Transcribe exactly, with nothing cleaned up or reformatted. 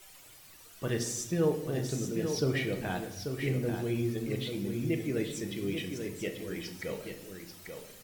but is still ultimately a sociopath in the ways in which he manipulates situations to get where he's going.